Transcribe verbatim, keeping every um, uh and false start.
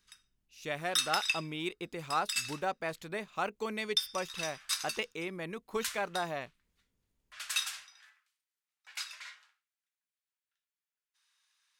ਸ਼ਹਿਰ ਦਾ ਅਮੀਰ ਇਤਿਹਾਸ ਬੁਡਾਪੇਸਟ ਦੇ ਹਰ ਕੋਨੇ ਵਿੱਚ ਸਪੱਸ਼ਟ ਹੈ, ਅਤੇ ਇਹ ਮੈਨੂੰ ਖੁਸ਼ ਕਰਦਾ ਹੈ।